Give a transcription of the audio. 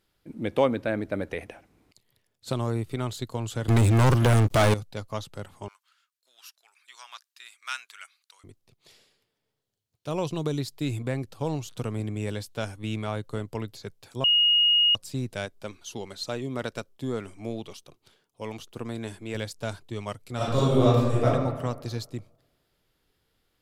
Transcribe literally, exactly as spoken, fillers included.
me toimitaan ja mitä me tehdään. Sanoi finanssikonserni Nordean pääjohtaja Kasper von Koskull. Juha-Matti Mäntylä toimitti. Talousnobelisti Bengt Holmströmin mielestä viime aikojen poliittiset lakot siitä, että Suomessa ei ymmärretä työn muutosta. Holmströmin mielestä työmarkkinat toimivat epädemokraattisesti.